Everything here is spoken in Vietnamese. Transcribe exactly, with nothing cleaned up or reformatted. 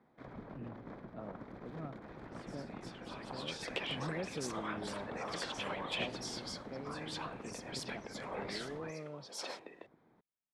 Ờ, đúng rồi. Thế thì cái